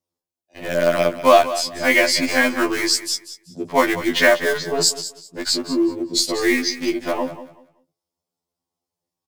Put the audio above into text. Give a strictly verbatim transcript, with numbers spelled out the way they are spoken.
Uh, but I guess he had released the point of view chapters list next to who the story is being told.